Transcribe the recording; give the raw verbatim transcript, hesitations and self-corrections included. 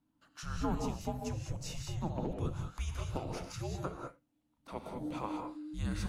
只要警方就不起心的矛盾逼他老实交代，他恐怕也是